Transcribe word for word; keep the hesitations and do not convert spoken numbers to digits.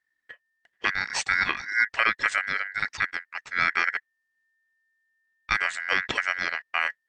Hani işte ya iyi para kazanıyorum diye kendim akıl ederdim. En azından kazanıyorum ben.